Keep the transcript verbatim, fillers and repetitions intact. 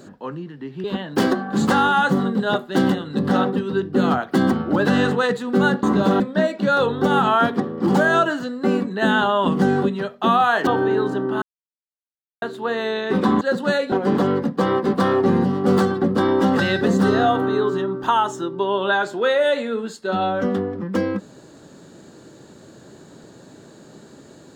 or needed to hear. And the stars are enough for him to cut through the dark. Where there's way too much stuff, make your mark. The world is in need now of you and your art. It all feels impossible. That's where you, that's where you. And if it still feels impossible, that's where you start.